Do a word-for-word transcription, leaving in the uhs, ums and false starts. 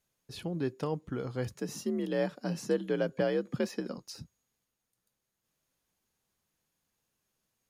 L'organisation des temples reste similaire à celle de la période précédente.